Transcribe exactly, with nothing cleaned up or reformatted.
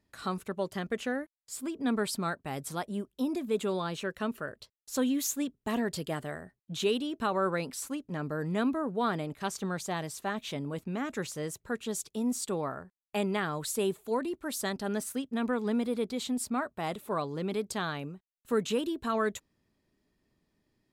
Comfortable temperature? Sleep Number smart beds let you individualize your comfort, so you sleep better together. J D Power ranks Sleep Number number one in customer satisfaction with mattresses purchased in-store. And now save forty percent on the Sleep Number limited edition smart bed for a limited time. For J D Power